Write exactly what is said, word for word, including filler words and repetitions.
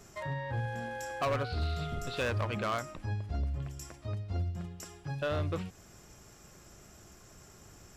Aber das ist ja jetzt auch egal. Ähm,